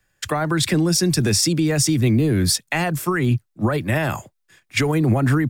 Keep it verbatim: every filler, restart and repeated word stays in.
Subscribers can listen to the C B S Evening News ad-free right now. Join Wondery